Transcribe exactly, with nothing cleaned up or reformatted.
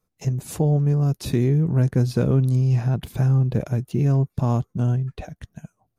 In Formula Two, Regazzoni had found the ideal partner in Tecno.